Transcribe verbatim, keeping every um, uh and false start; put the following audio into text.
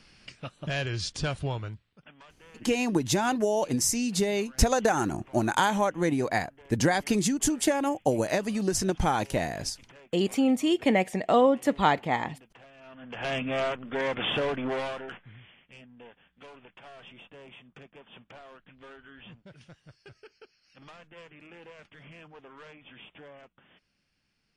That is tough woman. Game with John Wall and C J Toledano on the iHeartRadio app, the DraftKings YouTube channel, or wherever you listen to podcasts. A T and T connects an ode to podcasts. And hang out and grab a soda water and uh, go to the Toshi station, pick up some power converters. And, and my daddy lit after him with a razor strap.